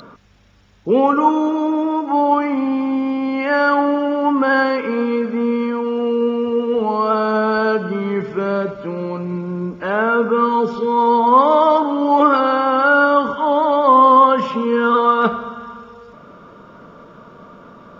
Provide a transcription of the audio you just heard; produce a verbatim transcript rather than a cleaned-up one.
قلوب يومئذ واجفة أبصارها خاشعة